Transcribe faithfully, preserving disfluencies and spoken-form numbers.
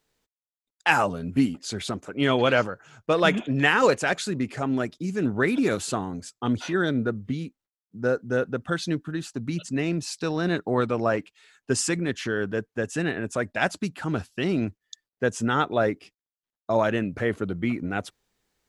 Alan Beats or something, you know, whatever. But like mm-hmm. now it's actually become like even radio songs. I'm hearing the beat, the the the person who produced the beat's name still in it, or the like the signature that that's in it. And it's like that's become a thing that's not like, oh, I didn't pay for the beat and that's